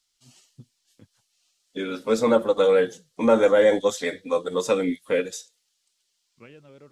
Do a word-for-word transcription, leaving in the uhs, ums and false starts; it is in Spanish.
Y después una protagonista, una de Ryan Gosling, donde no salen mujeres. Vayan a ver